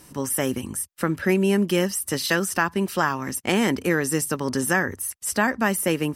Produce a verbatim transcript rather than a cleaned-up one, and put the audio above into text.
savings. From premium gifts to show-stopping flowers and irresistible desserts, start by saving